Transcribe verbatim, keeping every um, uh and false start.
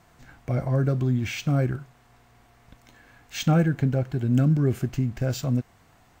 by R W Schneider. Schneider conducted a number of fatigue tests on the